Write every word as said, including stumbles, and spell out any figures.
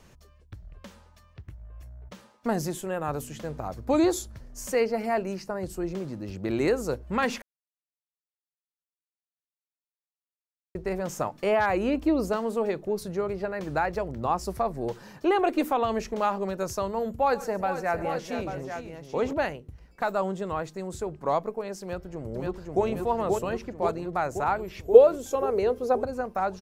Mas isso não é nada sustentável. Por isso, seja realista nas suas medidas, beleza? Mas intervenção. É aí que usamos o recurso de originalidade ao nosso favor. Lembra que falamos que uma argumentação não pode ser baseada em achismos? Pois bem, cada um de nós tem o seu próprio conhecimento de mundo, com informações que podem embasar os posicionamentos apresentados